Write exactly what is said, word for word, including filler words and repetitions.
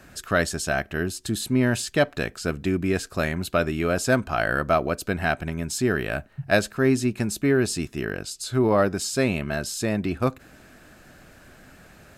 crisis actors to smear skeptics of dubious claims by the U S empire about what's been happening in Syria as crazy conspiracy theorists who are the same as Sandy Hook.